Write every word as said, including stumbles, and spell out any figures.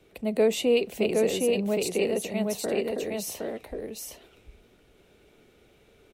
Negotiate phases Negotiate in which data transfer, data transfer occurs.